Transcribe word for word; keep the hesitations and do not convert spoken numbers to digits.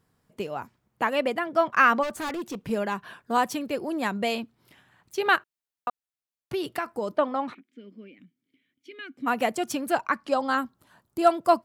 对啊，大家袂当讲啊，无差你一票啦，赖清德阮也买。即马比甲国党拢合作伙啊，即马看起来足清楚阿强啊，中国